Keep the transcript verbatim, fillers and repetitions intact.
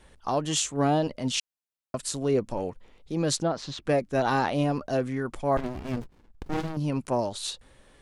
I'll just run and show off to Leopold. He must not suspect that I am of your party and playing him false.